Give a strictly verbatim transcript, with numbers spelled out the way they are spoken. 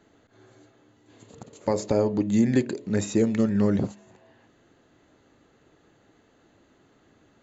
поставь будильник на семь ноль ноль